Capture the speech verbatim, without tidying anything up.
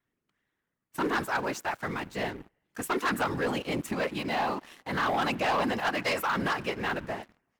Sometimes I wish that for my gym, because sometimes I'm really into it, you know, and I want to go, and then other days I'm not getting out of bed.